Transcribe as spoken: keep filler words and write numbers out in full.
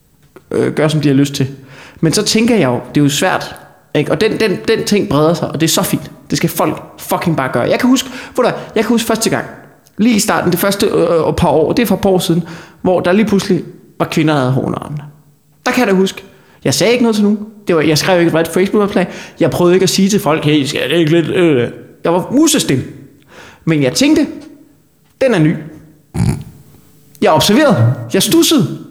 øh, gøre, som de har lyst til. Men så tænker jeg jo, det er jo svært, ikke? Og den, den, den ting breder sig, og det er så fint. Det skal folk fucking bare gøre. Jeg kan huske, jeg kan huske første gang, lige i starten, det første øh, par år, det er for et par år siden, hvor der lige pludselig var kvinder, der havde hår under armene. Der kan jeg da huske. Jeg sagde ikke noget til nogen. Det var, jeg skrev ikke et Facebook-opslag. Jeg prøvede ikke at sige til folk, hey, skal det ikke lidt... Øh. Jeg var musestille. Men jeg tænkte, den er ny. Jeg observerede. Jeg studsede.